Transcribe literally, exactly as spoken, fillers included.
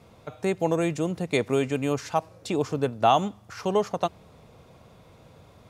রাখতে পনেরোই জুন থেকে প্রয়োজনীয় সাতটি ওষুধের দাম ষোলো শতাংশ